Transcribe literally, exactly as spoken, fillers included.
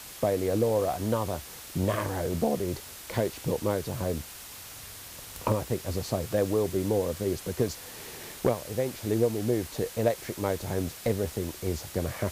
Bailey Allura, another narrow-bodied coach-built motorhome. And I think, as I say, there will be more of these because, well, eventually when we move to electric motorhomes, everything is going to have